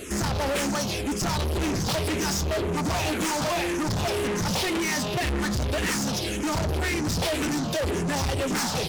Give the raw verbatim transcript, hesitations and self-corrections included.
Top of her way, you try to please. Hope you got smoke, we're rolling your way. You're broken, I send your ass back like the essence. Your whole frame is folded in dirt. Now how you reach it?